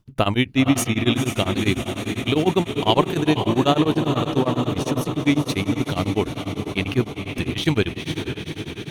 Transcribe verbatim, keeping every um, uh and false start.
Tamil TV. സീരിയലുകൾ കാണുകയും ലോകം അവർക്കെതിരെ ഗൂഢാലോചന നടത്തുവാണെന്ന് വിശ്വസിക്കുകയും ചെയ്യുന്നത് കാണുമ്പോൾ എനിക്ക് ദേഷ്യം വരും.